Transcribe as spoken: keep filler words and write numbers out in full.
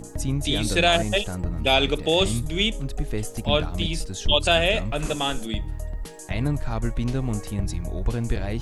ziehen sie an der neuen standardenen Galapagos-द्वीप und befestigen damit das Schutzprogramm. Einen Kabelbinder montieren sie im oberen Bereich